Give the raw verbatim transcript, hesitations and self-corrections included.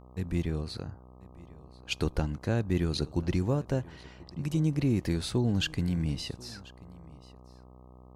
береза. Что тонка береза кудревата, где не греет ее солнышко ни месяц.